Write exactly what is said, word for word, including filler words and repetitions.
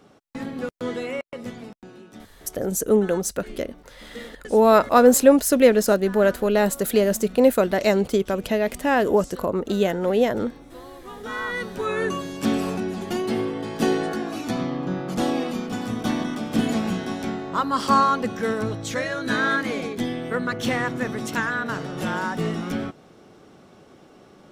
Stens ungdomsböcker. Och av en slump så blev det så att vi båda två läste flera stycken i följd där en typ av karaktär återkom igen och igen. I'm a Honda girl, trail ninety, burn my calf every time I ride it.